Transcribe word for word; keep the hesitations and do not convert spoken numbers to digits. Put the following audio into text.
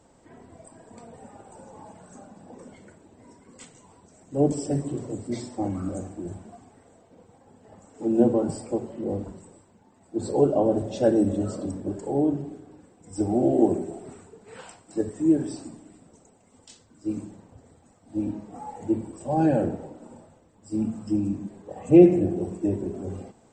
Lord, thank you for this time we are here. We'll never stop, Lord. With all our challenges and with all the war, the fears, the, the, the fire, the, the hatred of David, Lord.